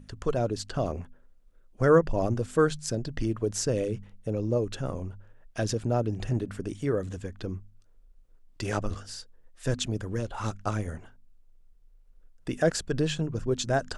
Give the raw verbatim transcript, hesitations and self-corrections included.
to put out his tongue, whereupon the first centipede would say, in a low tone, as if not intended for the ear of the victim, "Diabolus, fetch me the red-hot iron." The expedition with which that